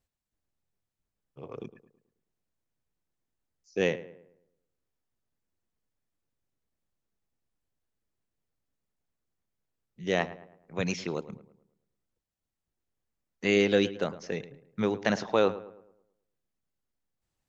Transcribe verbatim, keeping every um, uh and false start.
Sí, ya, buenísimo. Eh, lo he visto, sí. Me gustan esos juegos.